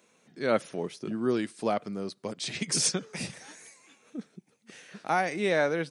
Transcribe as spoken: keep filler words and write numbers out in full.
Yeah, I forced it. You're really flapping those butt cheeks. I yeah, there's